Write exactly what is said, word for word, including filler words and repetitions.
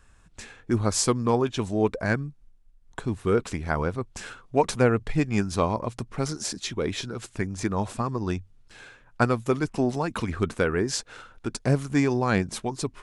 who has some knowledge of Lord M, covertly however, what their opinions are of the present situation of things in our family, and of the little likelihood there is that ever the alliance once